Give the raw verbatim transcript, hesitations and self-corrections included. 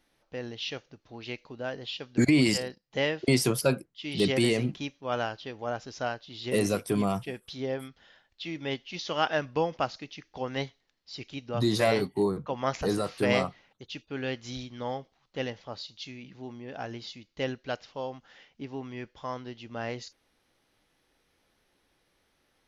appelle les chefs de projet codage, les chefs de oui, projet dev. Oui, c'est pour ça que tu gères les équipes, voilà, tu, voilà, c'est ça, tu gères Exactement. les équipes, tu es P M, tu, mais tu seras un bon parce que tu connais ce qu'ils doivent Déjà faire, le code. comment ça Exactement. se fait, et tu peux leur dire non, pour telle infrastructure, il vaut mieux aller sur telle plateforme, il vaut mieux prendre du MySQL.